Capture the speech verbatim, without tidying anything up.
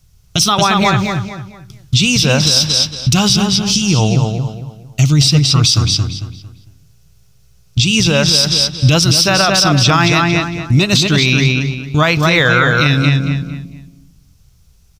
That's not why I'm here. Jesus doesn't heal every sick person. Jesus doesn't set up some giant ministry right there in